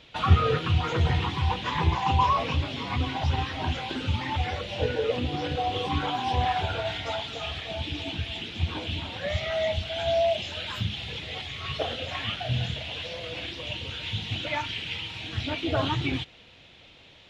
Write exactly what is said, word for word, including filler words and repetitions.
Masih banget.